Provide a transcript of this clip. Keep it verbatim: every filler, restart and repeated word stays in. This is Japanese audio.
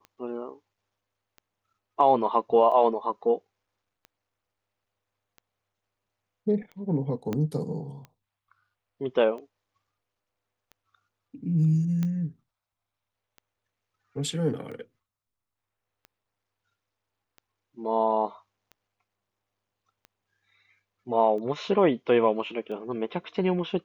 それは、青の箱は青の箱。え、青の箱見たな。見たよ。うーん。面白いな、あれ。まあ、まあ面白いといえば面白いけど、めちゃくちゃに面白いっ